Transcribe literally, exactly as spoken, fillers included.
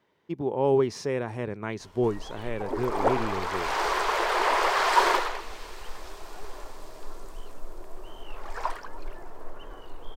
People always said I had a nice voice. I had a good radio voice.